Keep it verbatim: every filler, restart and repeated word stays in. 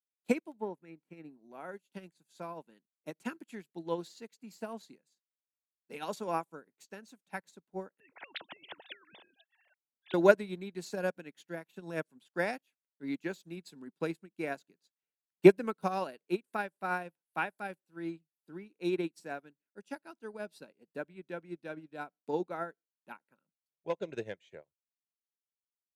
capable of maintaining large tanks of solvent at temperatures below sixty Celsius. They also offer extensive tech support. So whether you need to set up an extraction lab from scratch or you just need some replacement gaskets, give them a call at eight five five, five five three, three eight eight seven or check out their website at w w w dot bogart dot com. Welcome to the Hemp Show.